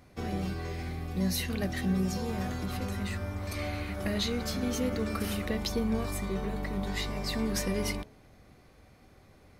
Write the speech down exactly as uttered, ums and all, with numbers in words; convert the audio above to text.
Et bien sûr, l'après-midi, euh, il fait très chaud. Euh, J'ai utilisé donc du papier noir, c'est les blocs de chez Action, vous savez, c'est